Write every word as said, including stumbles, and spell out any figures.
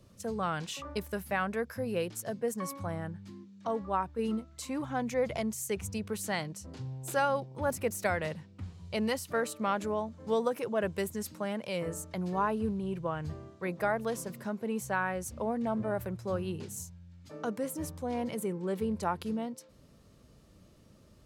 to launch if the founder creates a business plan. A whopping two hundred sixty percent. So let's get started. In this first module, we'll look at what a business plan is and why you need one, regardless of company size or number of employees. A business plan is a living document